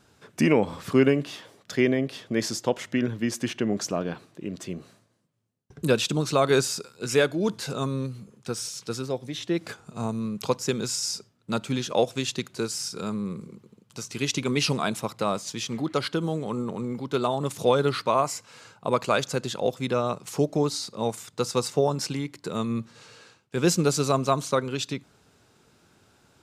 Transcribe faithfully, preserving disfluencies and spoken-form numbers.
Dino, Frühling, Training, nächstes Topspiel. Wie ist die Stimmungslage im Team? Ja, die Stimmungslage ist sehr gut. Das, das ist auch wichtig. Trotzdem ist natürlich auch wichtig, dass, dass die richtige Mischung einfach da ist zwischen guter Stimmung und, und gute Laune, Freude, Spaß, aber gleichzeitig auch wieder Fokus auf das, was vor uns liegt. Wir wissen, dass es am Samstag ein richtig